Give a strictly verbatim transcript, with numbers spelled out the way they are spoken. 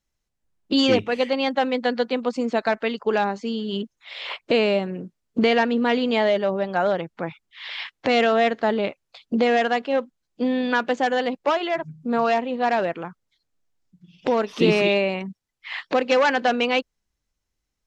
Y Sí, después que tenían también tanto tiempo sin sacar películas así em, de la misma línea de los Vengadores, pues. Pero Bertale, de verdad que mm, a pesar del spoiler, me voy a arriesgar a verla. sí, sí. Porque, porque bueno, también hay